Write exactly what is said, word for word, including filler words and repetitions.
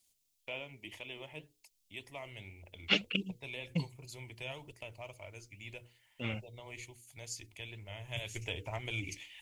فعلا بيخلي الواحد يطلع من الحته اللي هي الكومفورت زون بتاعه، بيطلع يتعرف على ناس جديده، مم. بيبدا ان هو يشوف ناس يتكلم معاها، بيبدا يتعامل